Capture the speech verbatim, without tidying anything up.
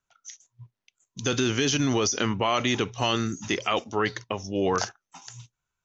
The division was embodied upon the outbreak of war.